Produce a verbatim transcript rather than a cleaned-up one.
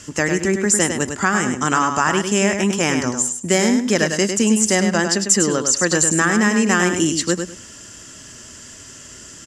thirty-three percent with Prime on all body care and candles. Then get a fifteen stem bunch of tulips for just nine ninety-nine each with